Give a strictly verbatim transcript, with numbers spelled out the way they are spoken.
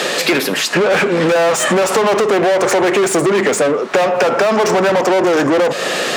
Skirsim šitą. Nes, nes tuo metu tai buvo toks labai keistas dalykas. Ten, ten, ten, ten žmonėm atrodo, jeigu yra